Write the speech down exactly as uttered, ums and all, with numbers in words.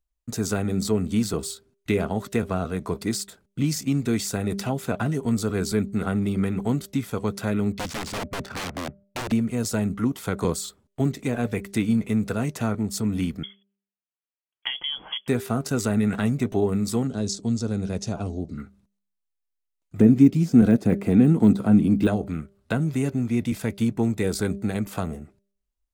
seinen Sohn Jesus, der auch der wahre Gott ist, ließ ihn durch seine Taufe alle unsere Sünden annehmen und die Verurteilung dieser Sünden tragen, indem er sein Blut vergoss, und er erweckte ihn in drei Tagen zum Leben. Der Vater seinen eingeborenen Sohn als unseren Retter erhoben. Wenn wir diesen Retter kennen und an ihn glauben, dann werden wir die Vergebung der Sünden empfangen.